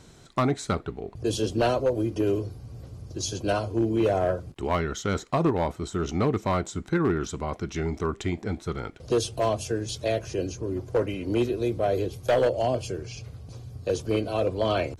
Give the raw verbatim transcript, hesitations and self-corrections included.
Unacceptable. This is not what we do. This is not who we are. Dwyer says other officers notified superiors about the June thirteenth incident. This officer's actions were reported immediately by his fellow officers as being out of line.